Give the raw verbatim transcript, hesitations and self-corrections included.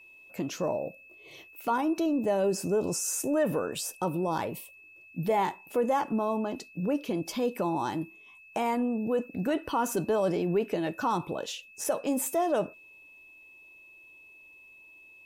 control. Finding those little slivers of life that for that moment we can take on and with good possibility we can accomplish. So instead of